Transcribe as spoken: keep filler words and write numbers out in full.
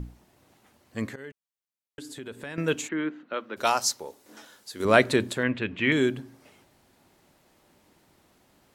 Encourage to defend the truth of the gospel. So if you'd like to turn to Jude,